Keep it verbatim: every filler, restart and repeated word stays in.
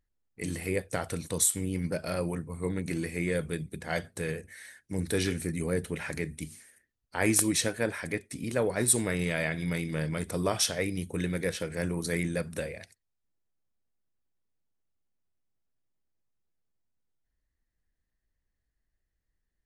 اللي هي بتاعت التصميم بقى، والبرامج اللي هي بت- بتاعت مونتاج الفيديوهات والحاجات دي. عايزه يشغل حاجات تقيلة، وعايزه ما ي- يعني ما ي- ما يطلعش عيني كل ما اجي اشغله زي اللاب ده يعني.